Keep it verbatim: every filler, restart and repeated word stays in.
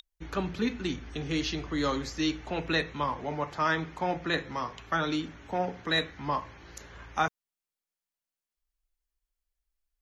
completely in Haitian Creole, you say complètement. One more time, complètement. Finally, complètement.